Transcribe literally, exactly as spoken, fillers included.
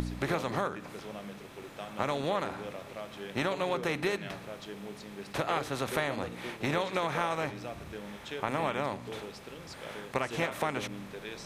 because I'm hurt. I don't want to. You don't know what they did to us as a family. You don't know how they... I know I don't. But I can't find a